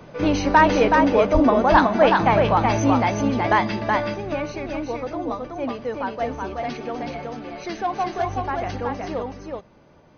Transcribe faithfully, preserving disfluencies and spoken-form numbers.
第十八届中国东盟博览会在广西南宁举办。今年是中国和东盟建立对华关系三十周年，是双方关系发展中具有。